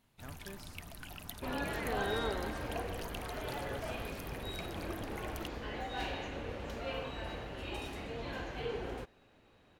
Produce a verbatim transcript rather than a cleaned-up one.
Countess?